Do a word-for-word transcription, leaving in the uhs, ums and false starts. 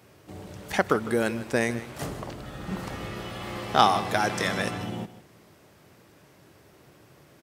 pepper gun thing. Oh, god damn it.